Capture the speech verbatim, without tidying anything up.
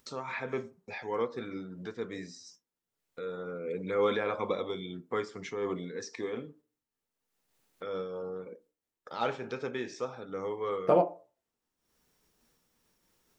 بصراحة حابب حوارات الداتابيز، اللي هو ليه علاقة بقى بالبايثون شوية والاس كيو ال. عارف الداتابيز صح؟ اللي هو طبعا.